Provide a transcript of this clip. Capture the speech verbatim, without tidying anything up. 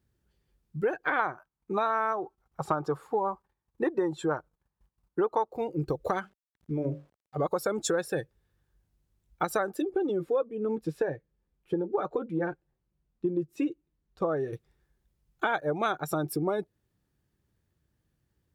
Bere a na asantefoɔ ne danhyira rekɔko ntɔkwa no, abakɔsɛm kyerɛ sɛ asante mpanimfoɔ binom te sɛ Tweneboa Akosua de ne ti tɔeɛ a ɛmaa asanteman